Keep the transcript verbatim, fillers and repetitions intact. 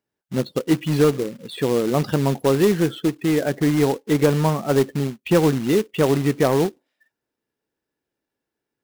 notre épisode sur l'entraînement croisé. Je souhaitais accueillir également avec nous Pierre-Olivier, Pierre-Olivier Perlot.